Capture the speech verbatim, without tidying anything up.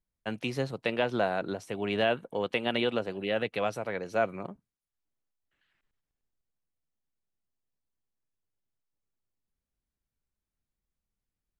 garantices o tengas la, la seguridad o tengan ellos la seguridad de que vas a regresar, ¿no?